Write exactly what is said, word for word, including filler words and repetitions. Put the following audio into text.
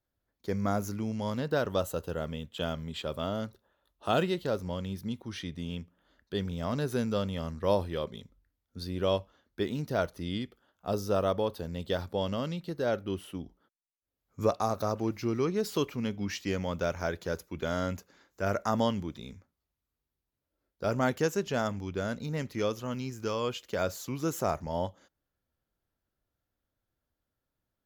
که مظلومانه در وسط رمه جمع می شوند، هر یک از ما نیز می کوشیدیم به میان زندانیان راه یابیم، زیرا به این ترتیب از ضربات نگهبانانی که در دو سو و عقب و جلوی ستون گوشتی ما در حرکت بودند در امان بودیم. در مرکز جمع بودن این امتیاز را نیز داشت که از سوز سرما